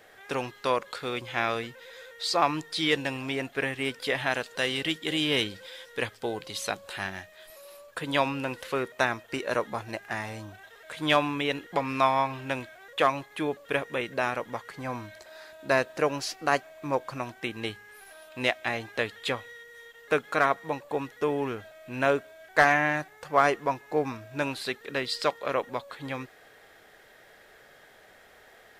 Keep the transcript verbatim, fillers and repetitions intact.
trùng tột khơi hời xóm chia nâng miền bề riêng chế hà rật tây rít riêng bề bù thì sát thà khơi nhom nâng phơ tam bị rộng bọt nè anh khơi nhom miền bom non nâng trong chua bề bầy đa rộng bọt nhom đại trùng đạch một nông tì nì nè anh tới cho từ krab bằng cung tu nơi ca thoại bằng cung nâng xịt đầy sọc rộng bọt nhom